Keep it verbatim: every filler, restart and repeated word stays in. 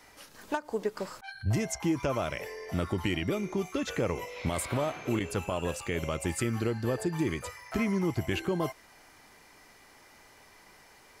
на кубиках. Детские товары. На купи ребенку точка ру. Москва, улица Павловская, двадцать семь, дробь двадцать девять. Три минуты пешком от